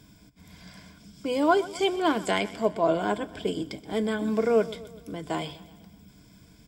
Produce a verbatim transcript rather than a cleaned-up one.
Mi oedd teimladau pobl ar y pryd yn amrwd, meddai.